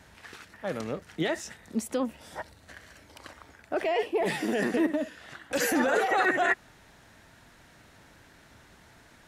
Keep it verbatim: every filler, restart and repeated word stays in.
I don't know. Yes? I'm still... Okay.